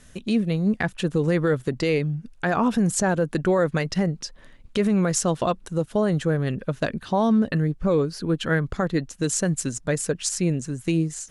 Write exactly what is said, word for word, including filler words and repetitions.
The evening, after the labor of the day, I often sat at the door of my tent, giving myself up to the full enjoyment of that calm and repose which are imparted to the senses by such scenes as these.